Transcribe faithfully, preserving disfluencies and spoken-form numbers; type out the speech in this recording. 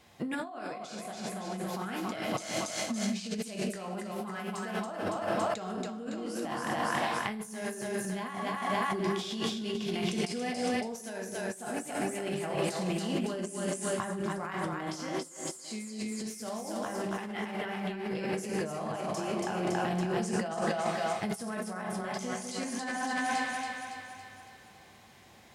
No, and she's like, go and find it. She would say, go and find the hope. Don't, don't lose that. And so, so that, that, that would keep me connected to it. Also, so something that really helped me was, was, was I would write letters to the soul. I would, and, and I knew it was a girl. I did. I, would, I knew it was a girl. And so I'd write letters to her.